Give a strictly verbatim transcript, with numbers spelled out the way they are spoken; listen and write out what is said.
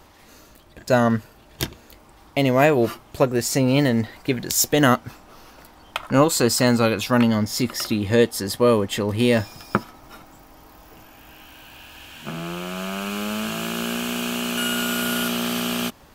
But, um, anyway, we'll plug this thing in and give it a spin up. And it also sounds like it's running on sixty hertz as well, which you'll hear.